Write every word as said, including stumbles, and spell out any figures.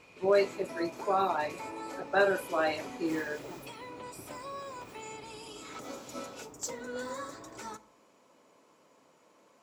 boy could reply, a butterfly appeared.